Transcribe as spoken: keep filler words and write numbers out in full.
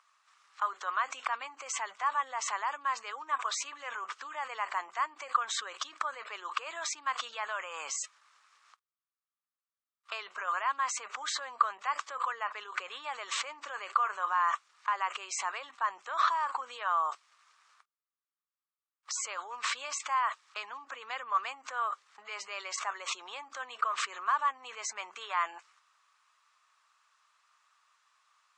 Automáticamente saltaban las alarmas de una posible ruptura de la cantante con su equipo de peluqueros y maquilladores. El programa se puso en contacto con la peluquería del centro de Córdoba, a la que Isabel Pantoja acudió. Según Fiesta, en un primer momento, desde el establecimiento ni confirmaban ni desmentían.